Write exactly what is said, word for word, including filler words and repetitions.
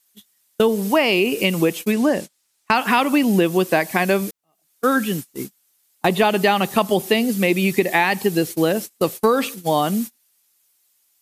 the way in which we live. How, how do we live with that kind of urgency? I jotted down a couple things maybe you could add to this list. The first one